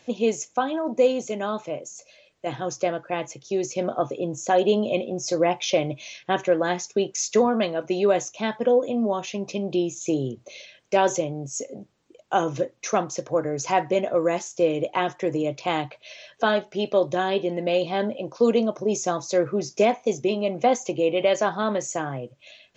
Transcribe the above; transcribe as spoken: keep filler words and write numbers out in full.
In his final days in office, the House Democrats accuse him of inciting an insurrection after last week's storming of the U S Capitol in Washington, D C Dozens of Trump supporters have been arrested after the attack. Five people died in the mayhem, including a police officer whose death is being investigated as a homicide.